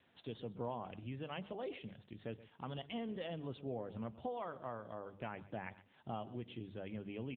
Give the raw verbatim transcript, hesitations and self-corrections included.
just abroad. He's an isolationist who says, I'm going to end endless wars. I'm going to pull our, our, our guys back, uh, which is, uh, you know, the elite